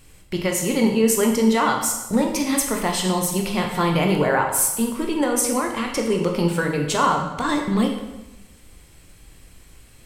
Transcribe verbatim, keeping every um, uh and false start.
Because you didn't use LinkedIn Jobs. LinkedIn has professionals you can't find anywhere else, including those who aren't actively looking for a new job, but might